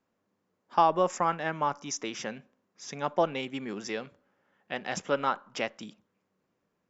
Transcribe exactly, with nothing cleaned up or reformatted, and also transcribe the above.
HarbourFront M R T Station Singapore Navy Museum and Esplanade Jetty